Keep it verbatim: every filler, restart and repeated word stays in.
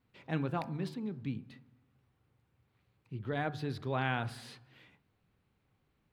And without missing a beat, he grabs his glass